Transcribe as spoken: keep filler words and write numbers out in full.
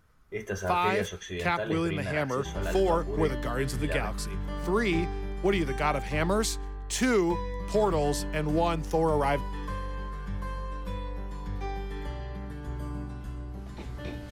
Five, Cap wielding the hammer. Four, we're the Guardians of the Galaxy. Three, what are you, the God of Hammers? Two, portals. And one, Thor arrived.